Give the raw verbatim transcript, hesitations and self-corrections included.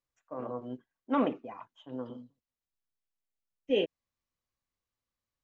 Non, non mi piacciono. Sì.